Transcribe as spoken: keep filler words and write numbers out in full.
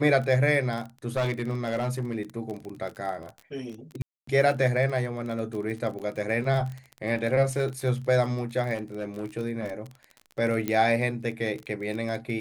Mira, Terrena, tú sabes que tiene una gran similitud con Punta Cana. Sí. Que era Terrena, yo mando a los turistas, porque a Terrena, en el Terrena se, se hospeda mucha gente de mucho dinero, pero ya hay gente que, que vienen aquí